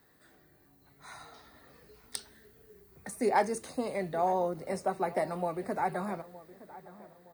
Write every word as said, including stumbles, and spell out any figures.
See, I just can't indulge in stuff like that no more because I don't have